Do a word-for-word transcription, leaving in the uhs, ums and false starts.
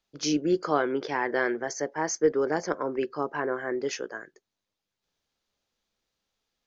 جیبی کار میکردند و سپس به دولت امریکا پناهنده شدند.